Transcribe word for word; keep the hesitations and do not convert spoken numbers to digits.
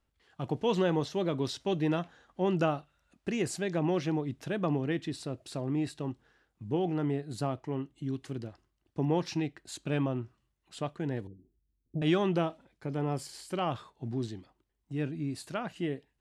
Ako poznajemo svoga Gospodina, onda prije svega možemo i trebamo reći sa psalmistom: Bog nam je zaklon i utvrda, pomoćnik spreman u svakoj nevolji. I onda kada nas strah obuzima, jer i strah je